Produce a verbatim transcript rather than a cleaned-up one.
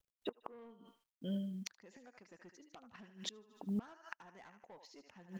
쪼끔 음 그 생각해 보세요. 그 찐빵 반죽만 안에 안 코 없이 반